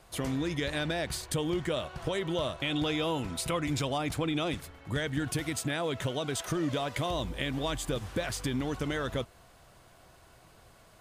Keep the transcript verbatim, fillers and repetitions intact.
From Liga M X, Toluca, Puebla, and Leon starting July twenty-ninth. Grab your tickets now at Columbus Crew dot com and watch the best in North America.